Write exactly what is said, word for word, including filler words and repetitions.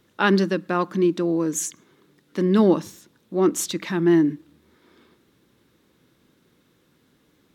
under the balcony doors. The north wants to come in.